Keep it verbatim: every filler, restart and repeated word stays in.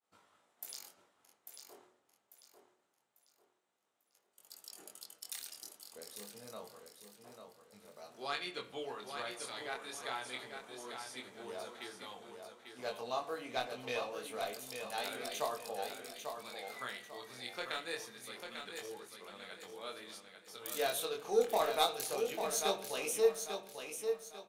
Greg's looking it over. Greg's looking it over. About well, I need the boards, well, right? I so I got this guy making the boards. See the boards up here going. You got the lumber. You got the mill, is right. Now you got charcoal. Charcoal. Crank. Well, because you click on this and it's like click on this. It's like they got the well, they just. Yeah. So the cool part about this is you can still place it. Still place it. Still.